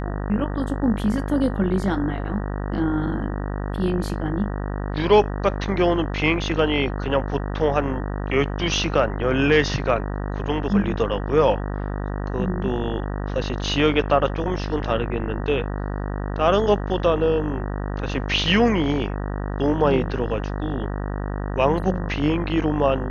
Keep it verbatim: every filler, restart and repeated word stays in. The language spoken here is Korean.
유럽도 조금 비슷하게 걸리지 않나요? 아, 비행 시간이? 유럽 같은 경우는 비행 시간이 그냥 보통 한 열두 시간, 열네 시간 그 정도 음, 걸리더라고요. 음, 그것도 사실 지역에 따라 조금씩은 다르겠는데 다른 것보다는 사실 비용이 너무 많이 네, 들어가지고 왕복 맞아요. 비행기로만